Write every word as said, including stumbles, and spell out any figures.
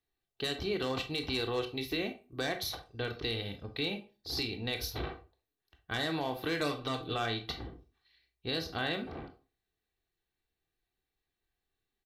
क्या थी? रोशनी थी। रोशनी से बैट्स डरते हैं। Okay, C next, I am afraid of the light. Yes, I am